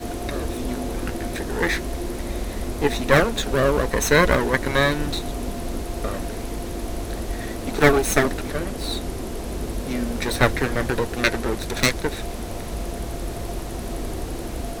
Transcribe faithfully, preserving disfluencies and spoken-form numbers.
configuration. If you don't, well, like I said, I recommend um, you could always sell the components. You just have to remember that the motherboard's defective.